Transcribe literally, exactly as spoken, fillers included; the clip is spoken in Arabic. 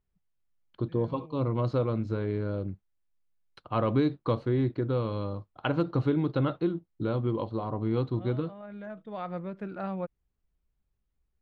كنت بفكر مثلا زي عربية كافيه كده. عارف الكافيه المتنقل اللي هو بيبقى في العربيات وكده. اه اه، اللي هي بتبقى عربيات القهوة.